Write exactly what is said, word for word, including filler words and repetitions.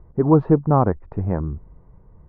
It was hypnotic to him.